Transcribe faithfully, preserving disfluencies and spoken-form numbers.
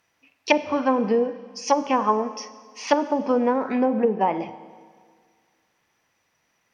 quatre-vingt-deux cent quarante Saint-Antonin-Nobleval